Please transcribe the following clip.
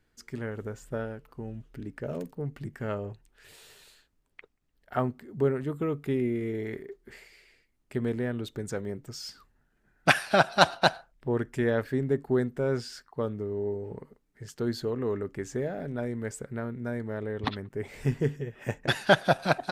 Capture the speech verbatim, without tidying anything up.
Es que la verdad está complicado, complicado. Aunque, bueno, yo creo que que me lean los pensamientos. Porque a fin de cuentas, cuando estoy solo o lo que sea, nadie me está- na- nadie me va a leer la mente.